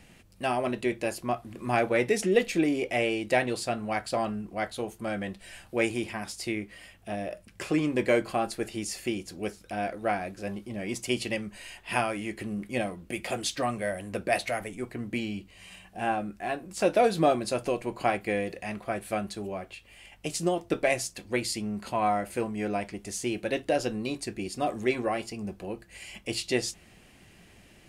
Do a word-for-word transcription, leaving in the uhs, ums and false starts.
No, I want to do it that's my, my way. There's literally a Daniel-san wax on, wax off moment where he has to uh, clean the go-karts with his feet with uh, rags, and you know he's teaching him how you can you know become stronger and the best driver you can be, um, and so those moments I thought were quite good and quite fun to watch. It's not the best racing car film you're likely to see, but it doesn't need to be. It's not rewriting the book. It's just